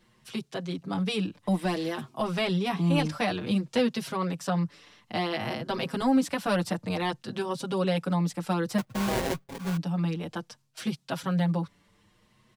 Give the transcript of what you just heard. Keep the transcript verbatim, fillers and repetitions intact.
flytta dit man vill. Och välja. Och välja mm. helt själv. Inte utifrån liksom, eh, de ekonomiska förutsättningarna. Att du har så dåliga ekonomiska förutsättningar att du inte har möjlighet att flytta från den bostaden.